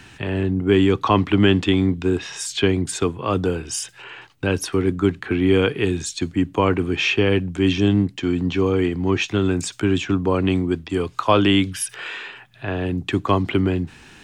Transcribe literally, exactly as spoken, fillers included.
and where you're complementing the strengths of others. That's what a good career is, to be part of a shared vision, to enjoy emotional and spiritual bonding with your colleagues, and to complement